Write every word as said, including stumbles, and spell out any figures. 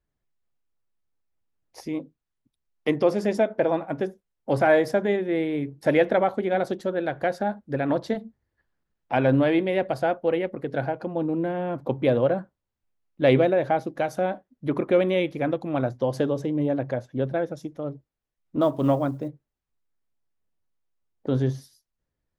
Sí. Entonces esa, perdón, antes, o sea, esa de, de salir al trabajo, llegar a las ocho de la casa de la noche, a las nueve y media pasaba por ella porque trabajaba como en una copiadora. La iba y la dejaba a su casa. Yo creo que venía llegando como a las doce doce y media a la casa. Y otra vez así todo. No, pues no aguanté. Entonces,